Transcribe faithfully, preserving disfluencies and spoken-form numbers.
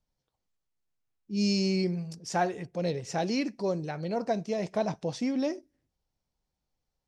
Y sal, poner, salir con la menor cantidad de escalas posible